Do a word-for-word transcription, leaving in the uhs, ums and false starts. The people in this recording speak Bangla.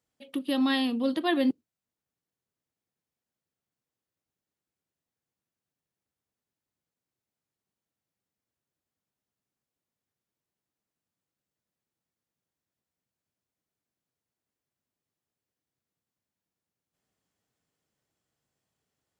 একটু কি আমায় বলতে পারবেন?